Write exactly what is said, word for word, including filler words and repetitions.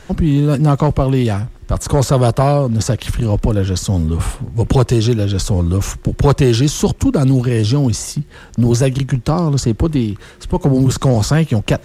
Puis il a encore parlé hier. Le Parti conservateur ne sacrifiera pas la gestion de l'offre. Va protéger la gestion de l'offre. Pour protéger, surtout dans nos régions ici, nos agriculteurs, là, c'est pas des. C'est pas comme au Wisconsin qui ont quatre